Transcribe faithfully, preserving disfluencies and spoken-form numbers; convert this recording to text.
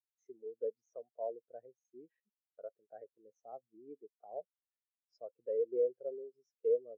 se muda de São Paulo para Recife para tentar recomeçar a vida e tal. Só que daí ele entra nos esquemas